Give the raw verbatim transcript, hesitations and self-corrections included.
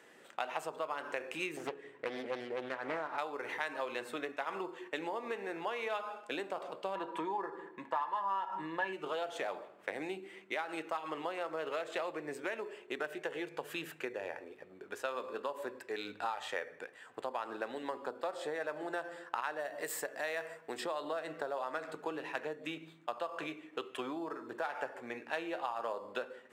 على حسب طبعا تركيز النعناع او الريحان او اليانسون اللي انت عامله. المهم ان الميه اللي انت هتحطها للطيور طعمها ما يتغيرش قوي، فاهمني؟ يعني طعم الميه ما يتغيرش قوي بالنسبه له، يبقى في تغيير طفيف كده يعني بسبب اضافه الاعشاب. وطبعا الليمون ما نكترش، هي ليمونه على السقايه. وان شاء الله انت لو عملت كل الحاجات دي هتقي الطيور بتاعتك من اي اعراض.